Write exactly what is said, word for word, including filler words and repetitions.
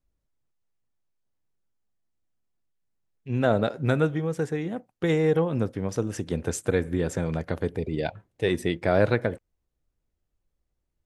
No, no, no nos vimos ese día, pero nos vimos a los siguientes tres días en una cafetería. Sí, sí, cabe recalcar.